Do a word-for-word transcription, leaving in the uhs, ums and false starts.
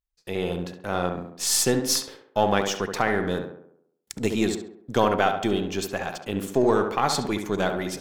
And um, since All Might's retirement, that he has gone about doing just that, and for possibly for that reason.